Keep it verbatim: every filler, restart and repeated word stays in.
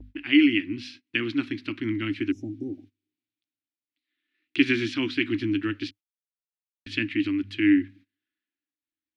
aliens, there was nothing stopping them going through the front door. Because there's this whole sequence in the director's sentries on the two